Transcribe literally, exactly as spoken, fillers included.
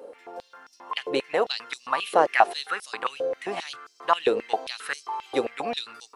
Đặc biệt nếu bạn dùng máy pha cà phê với vòi đôi. Thứ hai, đo lượng bột cà phê. Dùng đúng lượng bột